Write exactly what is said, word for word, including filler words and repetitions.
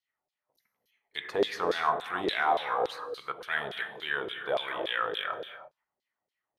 It takes around three hours for the train to clear the Delhi area.